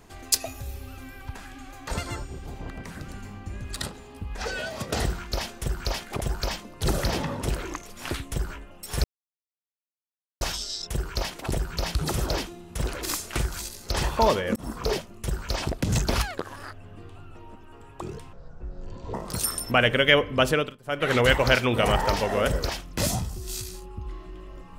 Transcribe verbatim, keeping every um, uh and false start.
Joder. Vale, creo que va a ser otro artefacto que no voy a coger nunca más tampoco, ¿eh?